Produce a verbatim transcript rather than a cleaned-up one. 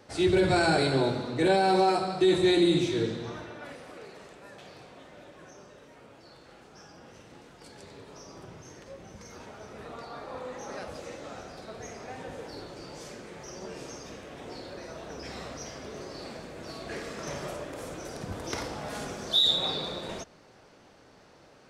Si preparino Grava De Felice.